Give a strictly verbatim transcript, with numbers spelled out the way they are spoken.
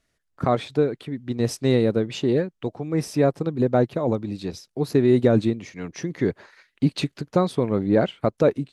karşıdaki bir nesneye ya da bir şeye dokunma hissiyatını bile belki alabileceğiz. O seviyeye geleceğini düşünüyorum. Çünkü ilk çıktıktan sonra V R, hatta ilk